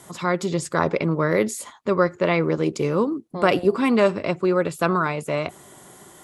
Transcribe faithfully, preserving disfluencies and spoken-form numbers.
It's hard to describe it in words, the work that I really do. Mm-hmm. But you kind of, if we were to summarize it,